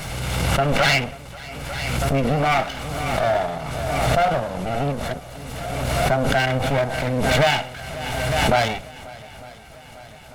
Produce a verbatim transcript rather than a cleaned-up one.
Sometimes we do not uh, follow the reason. Sometimes we have been trapped by